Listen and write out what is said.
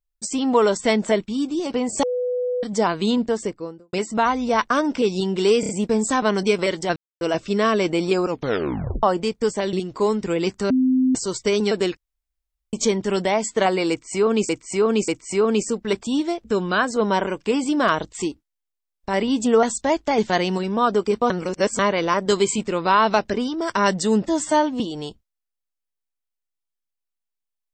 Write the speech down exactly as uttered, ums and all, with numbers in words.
simbolo senza il P D e pensare di aver già vinto. Secondo me sbaglia, anche gli inglesi pensavano di aver già vinto la finale degli europei. Poi detto all'incontro elettorale a sostegno del di centrodestra alle elezioni sezioni sezioni suppletive, Tommaso Marrocchesi Marzi. Parigi lo aspetta e faremo in modo che possa rotare là dove si trovava prima, ha aggiunto Salvini.